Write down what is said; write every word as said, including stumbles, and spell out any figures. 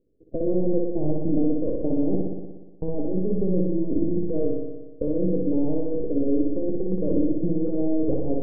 My name is Pat from Benefit from it. Uh, this is going to be each of bands of knowledge and resources that you can utilize